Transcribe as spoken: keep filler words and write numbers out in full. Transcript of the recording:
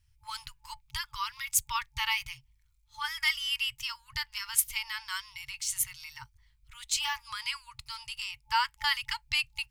ಒಂದು ಗುಪ್ತ government spot ತರ ಇದೆ. ಹೊಲದಲ್ಲಿ ಈ ರೀತಿಯ ಊಟದ ವ್ಯವಸ್ಥೆನ ನಾನ್ ನಿರೀಕ್ಷಿಸಿರ್ಲಿಲ್ಲ. ರುಚಿಯಾದ ಮನೆ ಊಟದೊಂದಿಗೆ ತಾತ್ಕಾಲಿಕ ಪಿಕ್ನಿಕ್